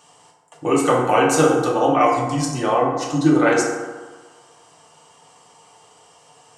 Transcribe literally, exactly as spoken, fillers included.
Wolfgang Balzer unternahm auch in diesen Jahren Studienreisen.